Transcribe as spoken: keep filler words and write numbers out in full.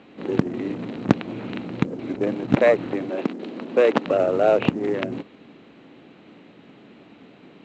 It's been attacked in effect by Lao Shi and